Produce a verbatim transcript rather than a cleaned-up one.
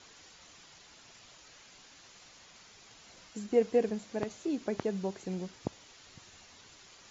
сбер первенство россии по кет боксингу